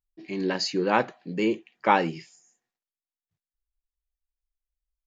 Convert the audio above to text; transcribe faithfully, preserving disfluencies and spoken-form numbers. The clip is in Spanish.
en la ciudad de Cádiz.